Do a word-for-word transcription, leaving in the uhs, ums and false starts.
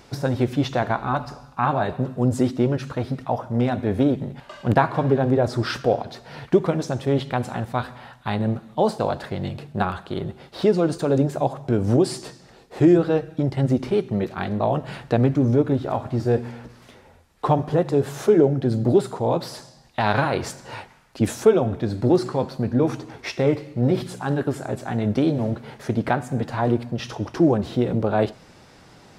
muss dann hier viel stärker Art arbeiten und sich dementsprechend auch mehr bewegen. Und da kommen wir dann wieder zu Sport. Du könntest natürlich ganz einfach einem Ausdauertraining nachgehen. Hier solltest du allerdings auch bewusst höhere Intensitäten mit einbauen, damit du wirklich auch diese komplette Füllung des Brustkorbs erreichst. Die Füllung des Brustkorbs mit Luft stellt nichts anderes als eine Dehnung für die ganzen beteiligten Strukturen hier im Bereich